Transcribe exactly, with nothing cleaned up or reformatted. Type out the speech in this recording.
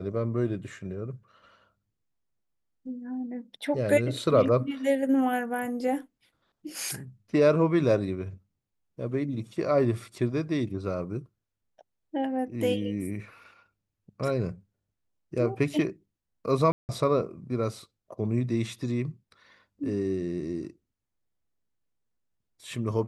ben böyle düşünüyorum. Yani çok Yani garip sıradan fikirlerin var bence. diğer hobiler gibi. Ya belli ki aynı fikirde değiliz abi. Evet değil. Ee, aynen. Ya peki o zaman sana biraz konuyu değiştireyim. Ee, şimdi